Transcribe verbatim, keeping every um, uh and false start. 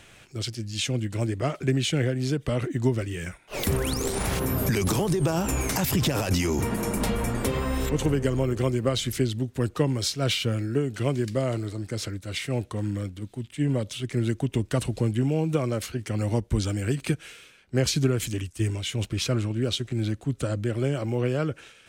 dans cette édition du Grand Débat. L'émission est réalisée par Hugo Vallière. Le Grand Débat, Africa Radio. Retrouvez également le Grand Débat sur facebook.com slash le Grand Débat. Nos amicales salutations, comme de coutume, à tous ceux qui nous écoutent aux quatre coins du monde, en Afrique, en Europe, aux Amériques. Merci de leur fidélité. Mention spéciale aujourd'hui à ceux qui nous écoutent à Berlin, à Montréal